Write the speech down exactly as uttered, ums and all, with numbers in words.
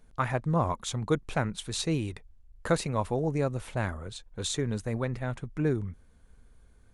I had marked some good plants for seed, cutting off all the other flowers as soon as they went out of bloom.